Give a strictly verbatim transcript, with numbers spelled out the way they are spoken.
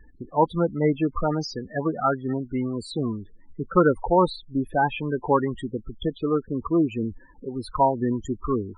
the ultimate major premise in every argument being assumed. It could, of course, be fashioned according to the particular conclusion it was called in to prove.